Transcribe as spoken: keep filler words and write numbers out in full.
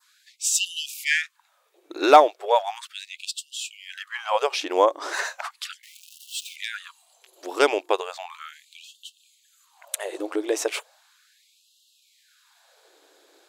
s'il le fait, là on pourra vraiment se poser des questions sur les build orders chinois. Il n'y a vraiment pas de raison de le faire. Et donc le glissage